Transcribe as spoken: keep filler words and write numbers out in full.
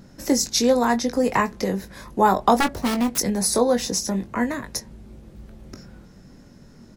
Earth is geologically active, while other planets in the solar system are not.